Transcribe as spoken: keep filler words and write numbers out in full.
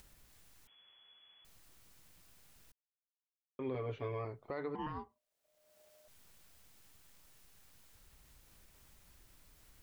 يلا يا باشا، أنا معاك في حاجة في دماغك؟